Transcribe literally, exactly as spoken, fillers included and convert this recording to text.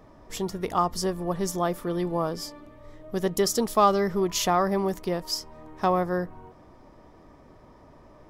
to the opposite of what his life really was, with a distant father who would shower him with gifts. However,